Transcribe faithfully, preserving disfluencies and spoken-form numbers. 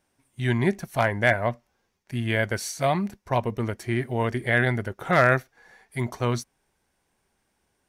you need to find out the, uh, the summed probability or the area under the curve enclosed